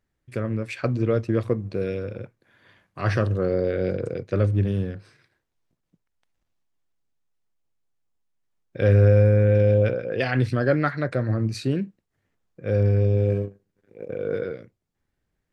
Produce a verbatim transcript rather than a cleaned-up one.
الكلام ده مفيش حد دلوقتي بياخد آه، عشر آه، تلاف جنيه. آه، يعني في مجالنا احنا كمهندسين، آه، آه،